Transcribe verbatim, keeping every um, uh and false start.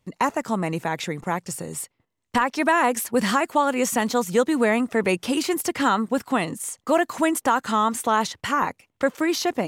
and ethical manufacturing practices. Pack your bags with high-quality essentials you'll be wearing for vacations to come with Quince. Go to quince.com slash pack for free shipping